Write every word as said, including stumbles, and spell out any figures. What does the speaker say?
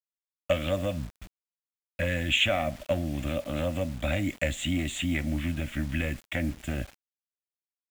غضب شعب أو غضب هيئة سياسية موجودة في البلاد كانت